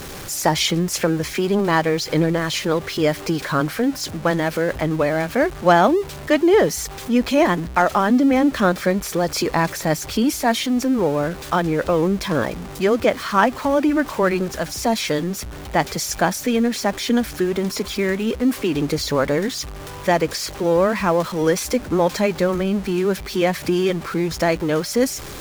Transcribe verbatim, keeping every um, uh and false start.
sessions from the Feeding Matters International P F D Conference whenever and wherever? Well, good news. You can. Our on-demand conference lets you access key sessions and more on your own time. You'll get high-quality recordings of sessions that discuss the intersection of food insecurity and feeding disorders, that explore how a holistic multi-domain view of P F D improves diagnosis